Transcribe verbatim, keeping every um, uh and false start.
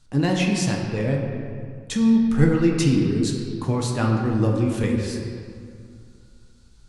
And as she sat there, two pearly tears coursed down her lovely face.